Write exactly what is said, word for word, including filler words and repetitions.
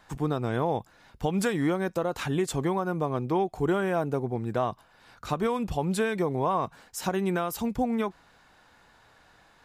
구분하나요? 범죄 유형에 따라 달리 적용하는 방안도 고려해야 한다고 봅니다. 가벼운 범죄의 경우와 살인이나 성폭력